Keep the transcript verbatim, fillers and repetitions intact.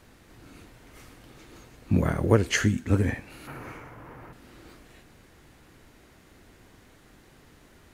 Wow, what a treat. Look at that.